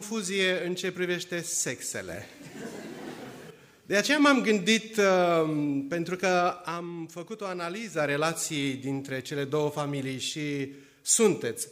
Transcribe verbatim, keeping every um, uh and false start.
confuzie în ce privește sexele. De aceea m-am gândit, pentru că am făcut o analiză a relației dintre cele două familii și sunteți